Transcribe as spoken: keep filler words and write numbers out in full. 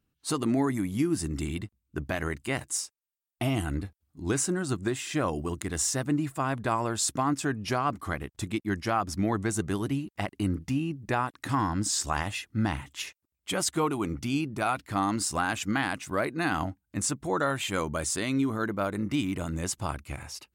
So the more you use Indeed, the better it gets. And listeners of this show will get a seventy-five dollars sponsored job credit to get your jobs more visibility at Indeed.com slash match. Just go to Indeed.com slash match right now and support our show by saying you heard about Indeed on this podcast.